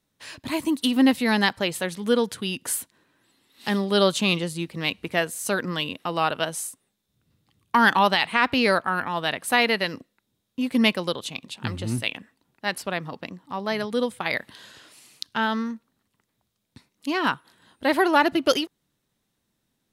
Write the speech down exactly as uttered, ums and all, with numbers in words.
But I think even if you're in that place, there's little tweaks and little changes you can make, because certainly a lot of us aren't all that happy or aren't all that excited, and you can make a little change. I'm mm-hmm. just saying. That's what I'm hoping. I'll light a little fire. Um, yeah. But I've heard a lot of people, even